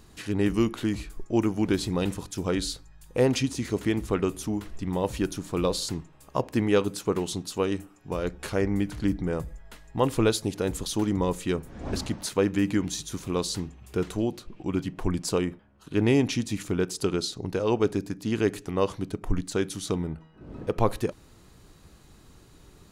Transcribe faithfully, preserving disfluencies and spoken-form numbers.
René wirklich oder wurde es ihm einfach zu heiß? Er entschied sich auf jeden Fall dazu, die Mafia zu verlassen. Ab dem Jahre zweitausendzwei war er kein Mitglied mehr. Man verlässt nicht einfach so die Mafia. Es gibt zwei Wege, um sie zu verlassen: der Tod oder die Polizei. René entschied sich für Letzteres und er arbeitete direkt danach mit der Polizei zusammen. Er packte